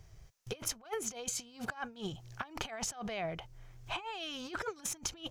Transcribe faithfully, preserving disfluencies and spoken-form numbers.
It's Wednesday, so you've got me. I'm Carousel Baird. Hey, you can listen to me